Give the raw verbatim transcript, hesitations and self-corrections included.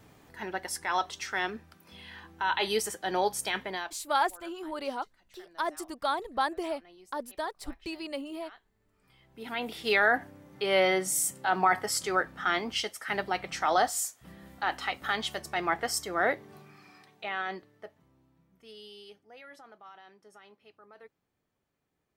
kind of like a scalloped trim. Uh, I use this, an old Stampin' Up. विश्वास नहीं हो रहा कि आज दुकान बंद है, आज तो छुट्टी भी नहीं है. Behind here is a Martha Stewart punch. It's kind of like a trellis uh, type punch, but it's by Martha Stewart. And the the layers on the bottom, design paper, mother.